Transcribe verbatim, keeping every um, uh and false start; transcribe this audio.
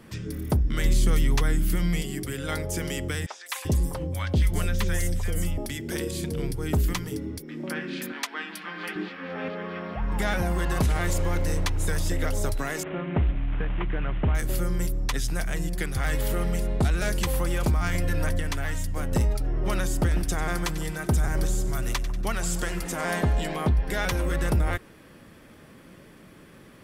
Make sure you wait for me, you belong to me, basically. What you wanna say to me? Be patient and wait for me. Be patient and wait for me. Girl with a nice body, said she got surprised for me. Said she gonna fight for me. It's nothing you can hide from me. I like you for your mind and not your nice body. Wanna spend time and you know time is money. Wanna spend time, you my girl with a nice